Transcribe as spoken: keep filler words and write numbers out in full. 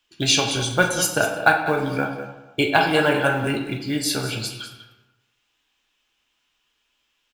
Les chanteuses Batista Aquaviva et Ariana Grande utilisent ce registre.